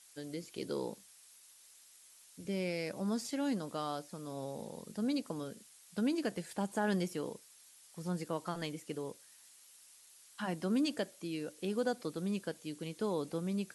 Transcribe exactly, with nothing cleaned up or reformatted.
るんですけど、で、面白いのが、その、ドミニカも、ドミニカってふたつあるんですよ。ご存知かわかんないんですけど、はい、ドミニカっていう、英語だとドミニカっていう国と、ドミニ